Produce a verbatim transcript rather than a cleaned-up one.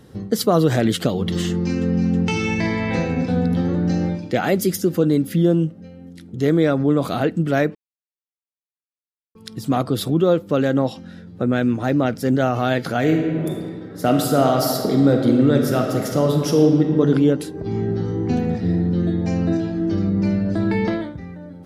Es war so herrlich chaotisch. Der einzigste von den Vieren, der mir ja wohl noch erhalten bleibt, ist Markus Rudolph, weil er noch bei meinem Heimatsender H R drei samstags immer die null eins acht sechstausend Show mitmoderiert.